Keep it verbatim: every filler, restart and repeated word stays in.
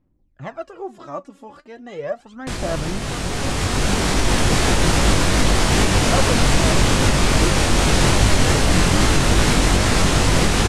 Hebben we het erover gehad de vorige keer? Nee, hè? Volgens mij hebben we niet.